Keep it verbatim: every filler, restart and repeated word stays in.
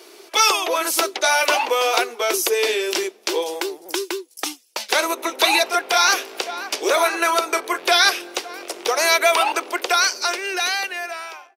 ஒரு சொத்தா நம்ம அன்ப சேவிப்போம். கருவுக்குள் கைய தொட்டா உறவண்ண வந்து புட்டா துணையாக வந்து புட்டா அல்ல.